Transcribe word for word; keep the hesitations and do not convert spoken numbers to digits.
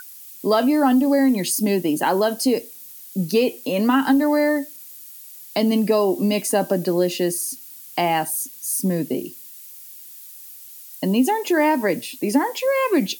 Love your underwear and your smoothies. I love to get in my underwear and then go mix up a delicious ass smoothie. And these aren't your average. These aren't your average